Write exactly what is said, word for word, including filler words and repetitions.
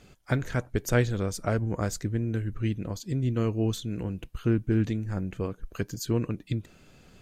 Uncut bezeichnete das Album als gewinnende Hybriden aus Indie-Neurosen und Brill-Building-Handwerk, Präzision und Intimität.